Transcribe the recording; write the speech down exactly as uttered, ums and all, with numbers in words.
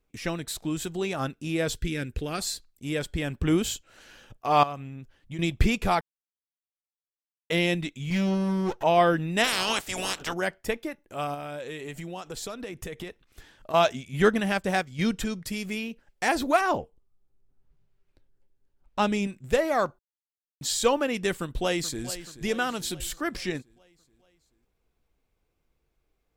shown exclusively on E S P N Plus, E S P N Plus. Um, you need Peacock. And you are now, if you want direct ticket, uh, if you want the Sunday ticket, uh, you're going to have to have YouTube T V as well. I mean, they are so many different places. The amount of subscription.